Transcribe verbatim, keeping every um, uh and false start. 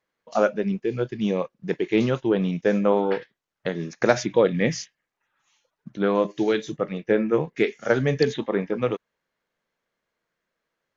A ver, de Nintendo he tenido, de pequeño tuve Nintendo, el clásico, el N E S. Luego tuve el Super Nintendo, que realmente el Super Nintendo lo